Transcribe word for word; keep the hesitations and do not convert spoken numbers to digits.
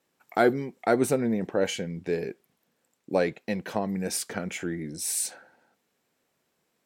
I'm I was under the impression that, like, in communist countries,